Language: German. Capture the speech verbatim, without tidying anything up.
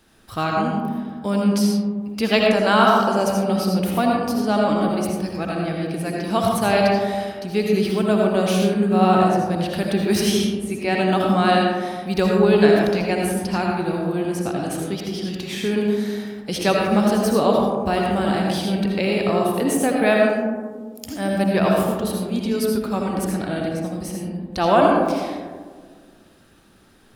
Fragen. Und direkt danach saßen wir noch so mit Freunden zusammen und am nächsten Tag war dann ja, wie gesagt, die Hochzeit, die wirklich wunderschön war. Also wenn ich könnte, würde ich sie gerne nochmal wiederholen, einfach den ganzen Tag wiederholen. Das war alles richtig, richtig schön. Ich glaube, ich mache dazu auch bald mal ein Q und A auf Instagram, äh, wenn wir auch Fotos und Videos bekommen. Das kann allerdings noch ein bisschen dauern.